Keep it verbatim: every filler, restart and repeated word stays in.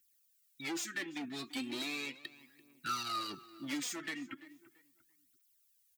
you shouldn't be working late. Uh, you shouldn't